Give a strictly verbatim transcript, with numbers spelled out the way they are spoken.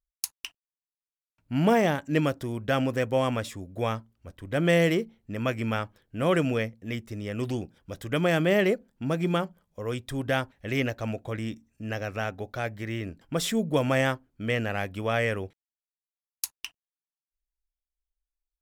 Maya nĩ matunda mũthemba wa macungwa. Matunda merĩ nĩ magima, no rĩmwe nĩ itinie nuthu. Matunda maya merĩ magima, oro itunda rĩna kamũkori na gathangũ ka green. Macungwa maya mena rangi wa yellow.